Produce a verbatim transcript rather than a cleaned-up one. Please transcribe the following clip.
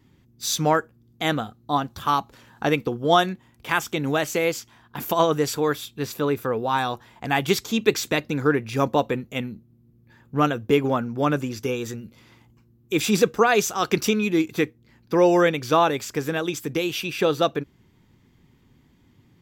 Smart Emma on top. I think the one, Cascanueces, I follow this horse, this filly for a while, and I just keep expecting her to jump up and, and run a big one one of these days. And if she's a price, I'll continue to, to throw her in exotics, because then at least the day she shows up and